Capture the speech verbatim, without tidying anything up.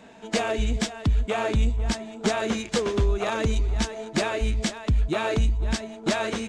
yayi, yayi, yayi, oh yayi, yayi, yayi, yayi.